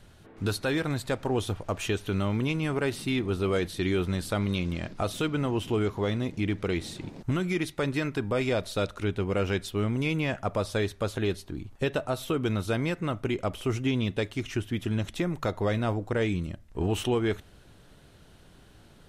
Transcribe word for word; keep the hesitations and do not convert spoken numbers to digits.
Достоверность опросов общественного мнения в России вызывает серьезные сомнения, особенно в условиях войны и репрессий. Многие респонденты боятся открыто выражать свое мнение, опасаясь последствий. Это особенно заметно при обсуждении таких чувствительных тем, как война в Украине. В условиях